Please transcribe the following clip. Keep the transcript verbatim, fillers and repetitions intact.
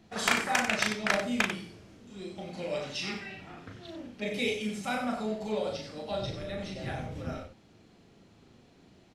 Sui farmaci innovativi oncologici, perché il farmaco oncologico, oggi parliamoci chiaro, ora